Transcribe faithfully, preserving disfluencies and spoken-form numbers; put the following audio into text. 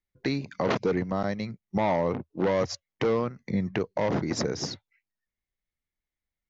thirty of the remaining mall was turned into offices.